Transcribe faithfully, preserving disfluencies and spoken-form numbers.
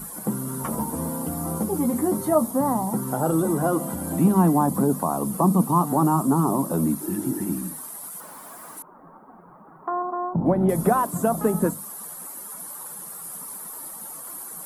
You did a good job there. I had a little help. D I Y Profile, bumper part one out now, only thirty p. When you got something to...